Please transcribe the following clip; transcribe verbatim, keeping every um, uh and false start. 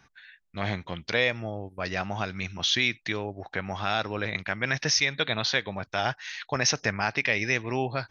nos encontremos, vayamos al mismo sitio, busquemos árboles. En cambio, en este siento que no sé, como está con esa temática ahí de brujas,